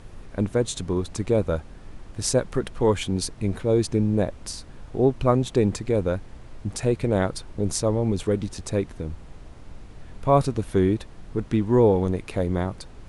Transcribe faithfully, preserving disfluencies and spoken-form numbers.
and vegetables together, the separate portions enclosed in nets, all plunged in together and taken out when someone was ready to take them. Part of the food would be raw when it came out,